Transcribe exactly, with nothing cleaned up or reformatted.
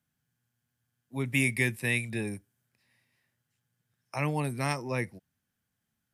would be a good thing to, I don't want to not like